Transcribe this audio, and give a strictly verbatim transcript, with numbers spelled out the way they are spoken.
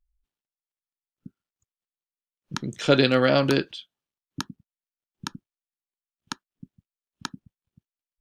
You can cut in around it.